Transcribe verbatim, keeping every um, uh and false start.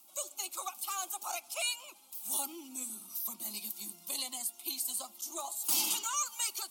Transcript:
Think they corrupt hands upon a king? One move from any of you villainous pieces of dross, and I'll make a